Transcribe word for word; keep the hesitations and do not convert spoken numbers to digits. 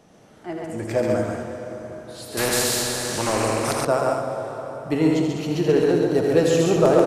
Evet. Mükemmel. Stres, bunalım. Hatta birinci, ikinci derecede depresyonu dahi